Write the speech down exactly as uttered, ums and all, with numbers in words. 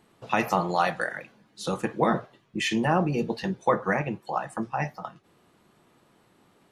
the Python library. So if it worked, you should now be able to import Dragonfly from Python.